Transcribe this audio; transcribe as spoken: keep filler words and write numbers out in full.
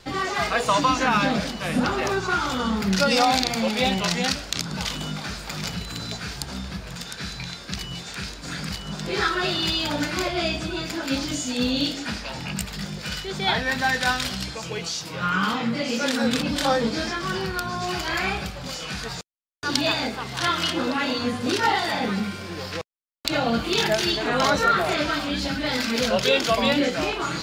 来，手放下来，对，谢谢。这里哦，左边，左边。非常欢迎我们太累今天特别试习，谢谢。来这边加一张，一个挥旗。好，我们再给这个明天的火车上画面喽，来。体验，让我们一同欢迎 Steven。 有第二季台湾大赛冠军身份，还有这个推广。